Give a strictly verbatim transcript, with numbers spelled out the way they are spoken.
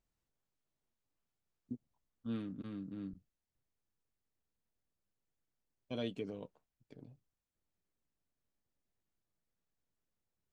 うんうんうん。たらいいけど、っていうね。